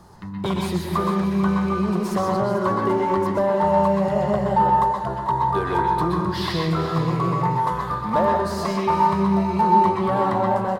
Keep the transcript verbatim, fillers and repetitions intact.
Il suffit sans désespère de le toucher, même s'il y a